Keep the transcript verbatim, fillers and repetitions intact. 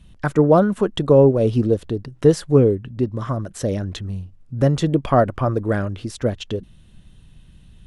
After one foot to go away he lifted, This word did Mahomet say unto me. Then to depart upon the ground he stretched it.